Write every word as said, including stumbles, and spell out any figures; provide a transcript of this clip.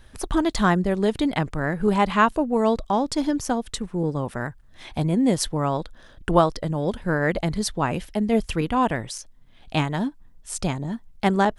Once upon a time there lived an emperor who had half a world all to himself to rule over. And in this world dwelt an old herd and his wife and their three daughters, Anna, Stana, and Lep.